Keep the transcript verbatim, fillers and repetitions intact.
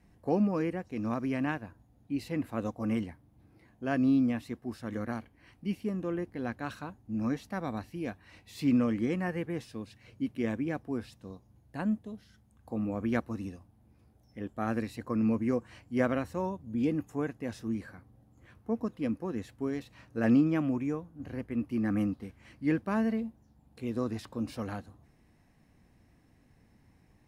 cómo era que no había nada, y se enfadó con ella. La niña se puso a llorar, diciéndole que la caja no estaba vacía, sino llena de besos y que había puesto tantos como había podido. El padre se conmovió y abrazó bien fuerte a su hija. Poco tiempo después, la niña murió repentinamente y el padre quedó desconsolado.